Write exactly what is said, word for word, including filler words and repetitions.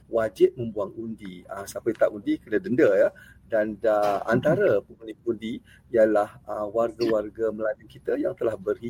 wajib membuang undi. Uh, siapa yang tak undi kena denda ya. Dan uh, antara pemilik undi ialah uh, warga-warga Melayu kita yang telah berhijrah